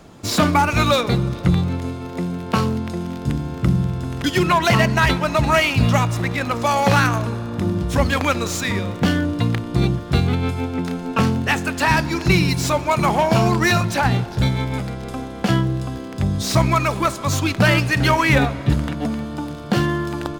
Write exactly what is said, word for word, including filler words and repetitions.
Somebody to love. Do you know late at night when them raindrops begin to fall out from your windowsill? That's the time you need someone to hold real tight. Someone to whisper sweet things in your ear.